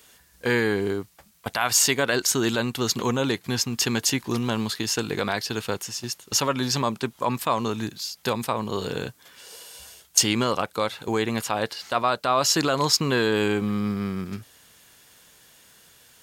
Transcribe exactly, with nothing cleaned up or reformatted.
Øh, og der er sikkert altid et eller andet, du ved, sådan underliggende sådan tematik, uden man måske selv lægger mærke til det før til sidst. Og så var det ligesom om, det omfavnede, det omfavnede øh, temaet ret godt, Awaiting a Tide. Der var der er også et eller andet sådan... Øh,